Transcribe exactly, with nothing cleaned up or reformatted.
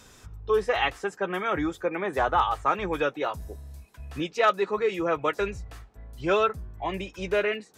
तो इसे एक्सेस करने में और यूज करने में ज्यादा आसानी हो जाती है आपको। नीचे आप देखोगे you have buttons here on the either ends